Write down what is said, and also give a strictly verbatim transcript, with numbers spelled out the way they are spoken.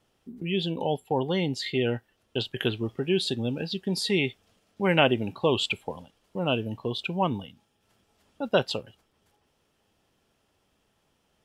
using all four lanes here just because we're producing them. As you can see, we're not even close to four lanes. We're not even close to one lane. But that's alright.